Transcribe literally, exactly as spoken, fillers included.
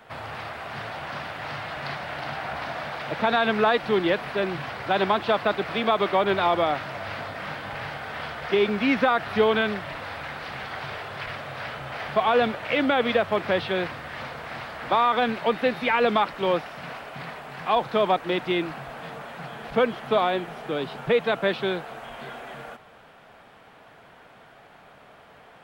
Er kann einem leid tun jetzt, denn seine Mannschaft hatte prima begonnen, aber gegen diese Aktionen, vor allem immer wieder von Peschel, waren und sind sie alle machtlos. Auch Torwart Metin. fünf zu eins durch Peter Peschel.